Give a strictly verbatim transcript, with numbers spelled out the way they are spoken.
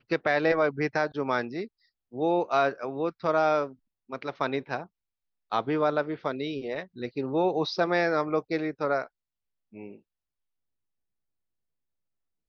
के पहले वह भी था जुमानजी। वो अ, वो थोड़ा मतलब फनी था। अभी वाला भी फनी ही है, लेकिन वो उस समय हम लोग के लिए थोड़ा। हम्म।